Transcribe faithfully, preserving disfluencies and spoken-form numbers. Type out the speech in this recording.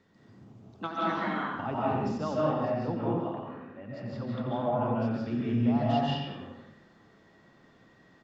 Biden himself has no more public events until tomorrow night's debate in Nashville.